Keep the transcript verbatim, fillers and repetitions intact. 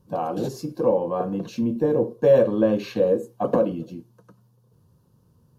tale si trova nel cimitero Père Lachaise a Parigi.